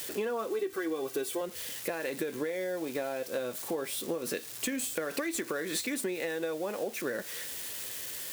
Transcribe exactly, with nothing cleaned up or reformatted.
You know what? We did pretty well with this one. Got a good rare. We got, uh, of course, what was it? Two or three super rares, excuse me, and uh, one ultra rare.